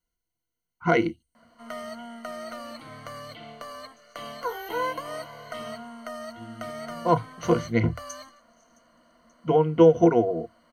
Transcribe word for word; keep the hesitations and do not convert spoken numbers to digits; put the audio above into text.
はい。あ、そうですね。どんどんフォロー